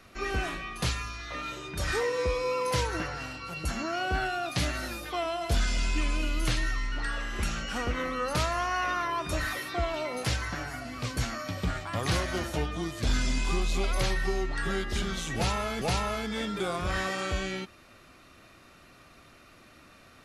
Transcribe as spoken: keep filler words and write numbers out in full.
Bitches whine, whine and dine.